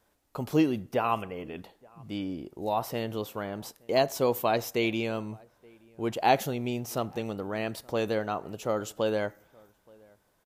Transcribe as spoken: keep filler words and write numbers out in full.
completely dominated the Los Angeles Rams at SoFi Stadium, which actually means something when the Rams play there, not when the Chargers play there.